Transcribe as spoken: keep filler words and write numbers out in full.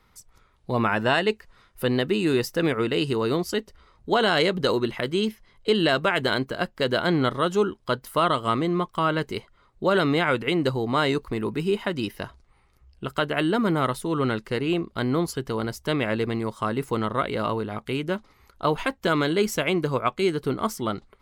ومع ذلك فالنبي يستمع إليه وينصت، ولا يبدأ بالحديث إلا بعد أن تأكد أن الرجل قد فرغ من مقالته ولم يعد عنده ما يكمل به حديثه. لقد علمنا رسولنا الكريم أن ننصت ونستمع لمن يخالفنا الرأي أو العقيدة، أو حتى من ليس عنده عقيدة أصلا،